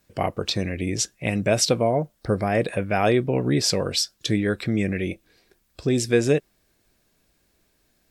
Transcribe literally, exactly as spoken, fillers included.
opportunities, and best of all, provide a valuable resource to your community. Please visit